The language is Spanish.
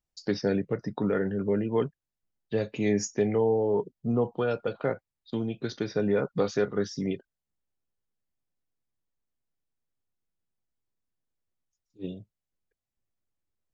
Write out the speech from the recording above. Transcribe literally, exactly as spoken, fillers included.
especial y particular en el voleibol, ya que este no, no puede atacar. Su única especialidad va a ser recibir. Sí.